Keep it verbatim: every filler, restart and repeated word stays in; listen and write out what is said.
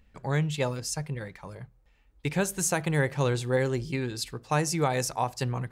orange-yellow secondary color. Because the secondary color is rarely used, Replies U I is often monochrome.